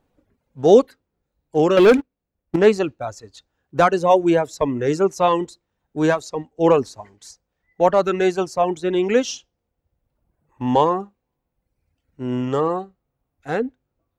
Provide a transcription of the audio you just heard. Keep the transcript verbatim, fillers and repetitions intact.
both oral and nasal passage. That is how we have some nasal sounds, we have some oral sounds. What are the nasal sounds in English? Ma, na and